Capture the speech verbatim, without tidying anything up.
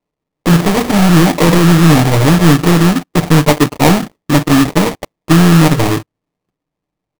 La seva família era originària de l'Argentina i simpatitzant de Francesc Pi i Margall.